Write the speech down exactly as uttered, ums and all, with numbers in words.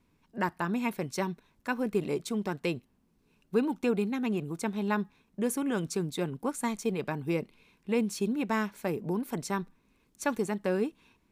đạt tám mươi hai phần trăm, cao hơn tỷ lệ chung toàn tỉnh. Với mục tiêu đến năm hai nghìn không trăm hai mươi lăm đưa số lượng trường chuẩn quốc gia trên địa bàn huyện lên chín mươi ba phẩy bốn phần trăm. Trong thời gian tới,